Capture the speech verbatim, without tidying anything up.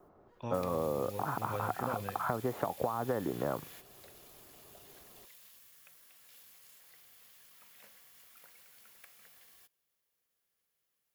呃，还还有些小瓜在里面。